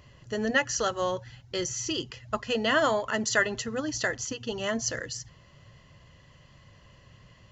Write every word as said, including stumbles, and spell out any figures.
Then the next level is seek. Okay, now I'm starting to really start seeking answers.